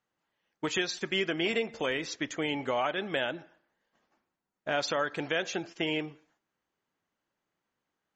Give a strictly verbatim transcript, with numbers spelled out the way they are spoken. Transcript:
which is to be the meeting place between God and men, as our convention theme